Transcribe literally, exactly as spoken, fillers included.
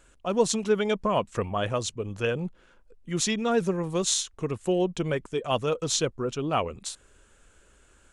I wasn't living apart from my husband then. You see, neither of us could afford to make the other a separate allowance.